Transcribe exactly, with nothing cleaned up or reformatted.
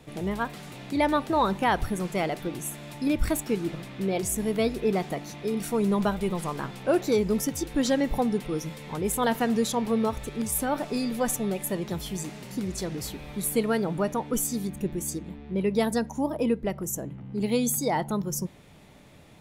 caméra, il a maintenant un cas à présenter à la police. Il est presque libre, mais elle se réveille et l'attaque, et ils font une embardée dans un arbre. Ok, donc ce type peut jamais prendre de pause. En laissant la femme de chambre morte, il sort et il voit son ex avec un fusil, qui lui tire dessus. Il s'éloigne en boitant aussi vite que possible, mais le gardien court et le plaque au sol. Il réussit à atteindre son